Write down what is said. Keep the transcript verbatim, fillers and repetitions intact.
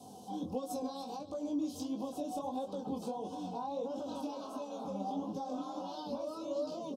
Você não é rapper nem M C, você é só um rapper cuzão. Aí, segue, segue, no caminho, mas sem ninguém.